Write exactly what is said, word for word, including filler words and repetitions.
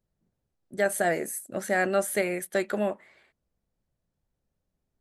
ya sabes, o sea, no sé, estoy como,